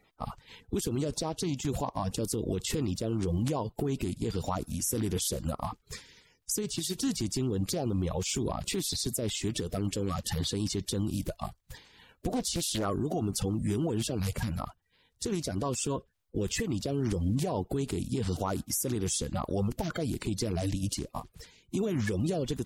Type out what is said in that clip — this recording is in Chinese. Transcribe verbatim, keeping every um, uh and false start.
啊。为什么要加这一句话啊？叫做我劝你将荣耀归给耶和华以色列的神了啊。所以其实这节经文这样的描述啊，确实是在学者当中啊产生一些争议的啊。不过其实啊，如果我们从原文上来看啊，这里讲到说我劝你将荣耀归给耶和华以色列的神啊，我们大概也可以这样来理解啊。因为荣耀这个